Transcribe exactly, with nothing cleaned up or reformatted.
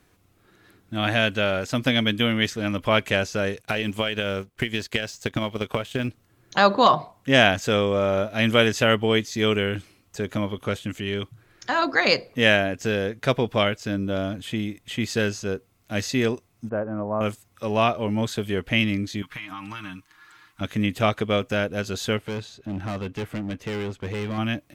Now, I had uh, something I've been doing recently on the podcast. I, I invite a previous guest to come up with a question. Oh, cool. Yeah, so uh, I invited Sarah Boyd-Yoder to come up with a question for you. Oh, great. Yeah, it's a couple parts, and uh, she she says that I see a, that in a lot of a lot or most of your paintings you paint on linen. Uh, can you talk about that as a surface and how the different materials behave on it